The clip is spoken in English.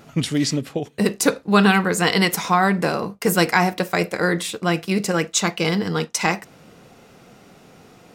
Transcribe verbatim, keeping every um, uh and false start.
and reasonable. one hundred percent. And it's hard though, because like I have to fight the urge like you to like check in and like text.